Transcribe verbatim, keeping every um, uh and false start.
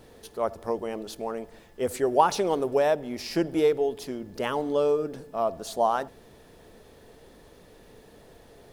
start the program this morning. If you're watching on the web, you should be able to download uh, the slide.